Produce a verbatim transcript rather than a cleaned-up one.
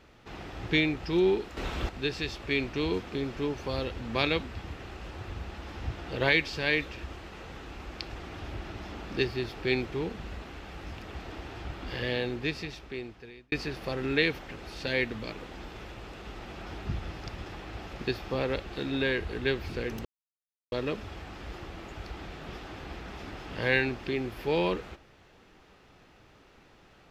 Pin two, this is pin two, pin two for bulb, right side, this is pin two, and this is pin three, this is for left side bulb, this for left side bulb, and pin four